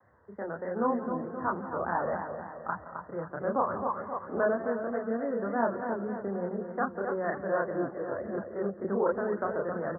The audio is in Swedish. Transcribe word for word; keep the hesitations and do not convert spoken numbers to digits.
Jag känner att det är någonting vi kan, så är det att, att resa med barn. Men att resa med gravid och väder kan bli lite mer nyttjat, och det är det är mycket mycket då. Sen vi pratade mer